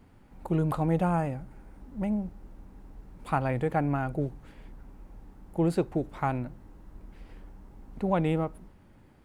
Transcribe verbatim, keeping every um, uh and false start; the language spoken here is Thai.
กูลืมเขาไม่ได้อะแม่งผ่านอะไรด้วยกันมากูกูรู้สึกผูกพันทุกวันนี้แบบ